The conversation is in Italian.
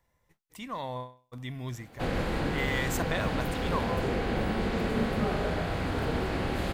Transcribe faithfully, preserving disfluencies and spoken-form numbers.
Un po' di musica e sapere un attimino